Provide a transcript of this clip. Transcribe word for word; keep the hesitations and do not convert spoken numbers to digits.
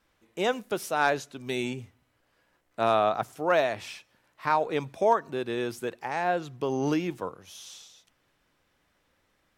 emphasized to me uh, afresh how important it is that as believers